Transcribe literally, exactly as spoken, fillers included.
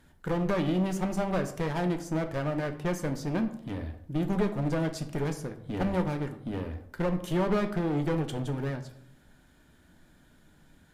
그런데 이미 삼성과 에스케이하이닉스나 대만의 티에스엠씨는 예. 미국의 공장을 짓기로 했어요. 예. 협력하기로. 예. 그럼 기업의 그 의견을 존중을 해야죠.